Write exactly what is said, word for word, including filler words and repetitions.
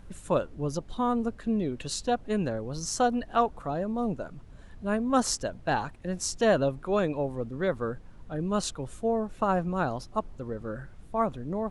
My foot was upon the canoe to step in there was a sudden outcry among them, and I must step back, and instead of going over the river, I must go four or five miles up the river, farther north.